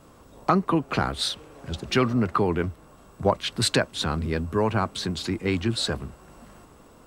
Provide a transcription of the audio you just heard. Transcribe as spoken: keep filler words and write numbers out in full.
Uncle Klaus, as the children had called him, watched the stepson he had brought up since the age of seven.